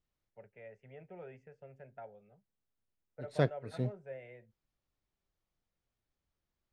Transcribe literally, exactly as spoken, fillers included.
porque si bien tú lo dices, son centavos, ¿no? Pero cuando Exacto, sí. hablamos de